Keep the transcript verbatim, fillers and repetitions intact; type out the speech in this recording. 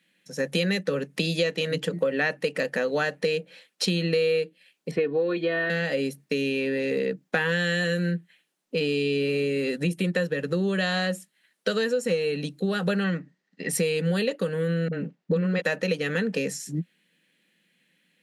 O sea, tiene tortilla, tiene chocolate, cacahuate, chile, cebolla, este, pan, eh, distintas verduras. Todo eso se licúa, bueno, se muele con un, con un metate, le llaman, que es